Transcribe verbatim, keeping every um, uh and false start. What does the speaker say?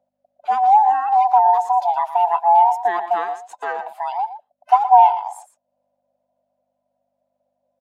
Have you heard you can listen to your favorite news podcasts ad-free? Good news!